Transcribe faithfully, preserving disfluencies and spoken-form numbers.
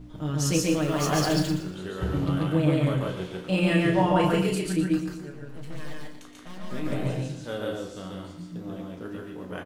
uh, safe flights as to when. And while I think it's pretty clear that has uh, been like thirty-four back.